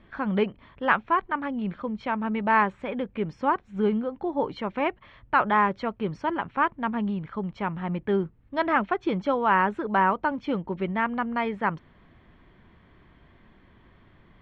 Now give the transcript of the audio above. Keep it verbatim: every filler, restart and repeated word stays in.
khẳng định lạm phát năm hai nghìn không trăm hai mươi ba sẽ được kiểm soát dưới ngưỡng Quốc hội cho phép, tạo đà cho kiểm soát lạm phát năm hai nghìn không trăm hai mươi tư. Ngân hàng Phát triển châu Á dự báo tăng trưởng của Việt Nam năm nay giảm